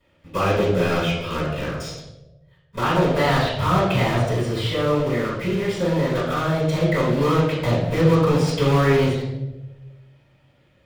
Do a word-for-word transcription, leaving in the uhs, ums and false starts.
Bible Bash Podcast. Bible Bash Podcast is a show where Peterson and I take a look at biblical stories